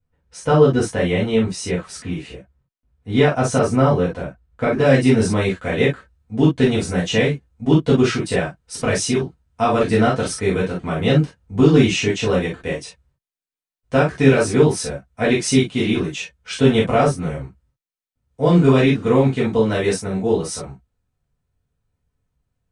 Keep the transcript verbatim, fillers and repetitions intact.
стало достоянием всех в Склифе. Я осознал это, когда один из моих коллег, будто невзначай, будто бы шутя, спросил, а в ординаторской в этот момент было еще человек пять. «Так ты развелся, Алексей Кириллович, что не празднуем?» Он говорит громким полновесным голосом.